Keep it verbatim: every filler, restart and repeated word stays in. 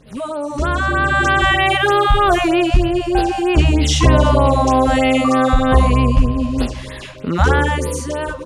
Showing myself.